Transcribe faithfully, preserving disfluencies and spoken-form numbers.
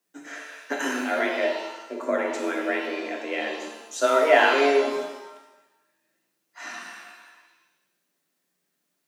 I rank it according to my ranking at the end. So yeah, I mean,